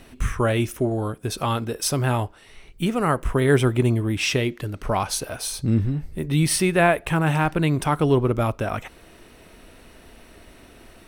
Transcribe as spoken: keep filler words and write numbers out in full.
pray for this aunt that somehow even our prayers are getting reshaped in the process. Mm-hmm. Do you see that kind of happening? Talk a little bit about that. Like,